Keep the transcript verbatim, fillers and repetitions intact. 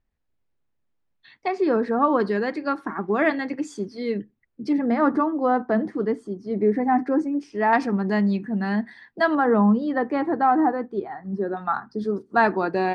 但是有时候我觉得这个法国人的这个喜剧，就是没有中国本土的喜剧，比如说像周星驰啊什么的，你可能那么容易的 get 到他的点，你觉得吗？就是外国的